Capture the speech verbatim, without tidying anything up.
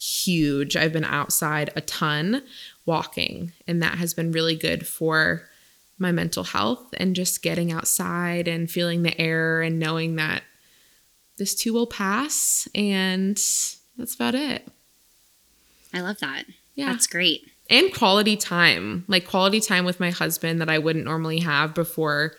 huge. I've been outside a ton walking, and that has been really good for my mental health and just getting outside and feeling the air and knowing that this too will pass, and that's about it. I love that. Yeah. That's great. And quality time, like quality time with my husband that I wouldn't normally have before